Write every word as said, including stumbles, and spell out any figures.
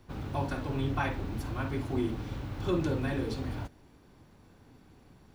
ออกจากตรงนี้ไปผมสามารถไปคุยเพิ่มเติมได้เลยใช่ไหมครับ